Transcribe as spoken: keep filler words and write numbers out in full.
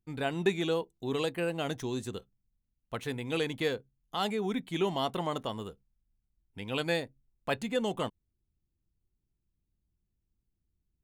രണ്ട് കിലോ ഉരുളക്കിഴങ്ങാണ് ചോദിച്ചത്, പക്ഷേ നിങ്ങൾ എനിക്ക് ആകെ ഒരു കിലോ മാത്രമാണ് തന്നത്. നിങ്ങൾ എന്നെ പറ്റിക്കാൻ നോക്കാ